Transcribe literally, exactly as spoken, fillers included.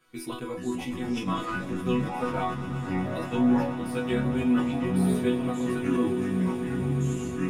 Vyslatěva určitě vnímá jako velmi tvrdá a z toho v podstatě jakoby nový druh svět na konce druhou.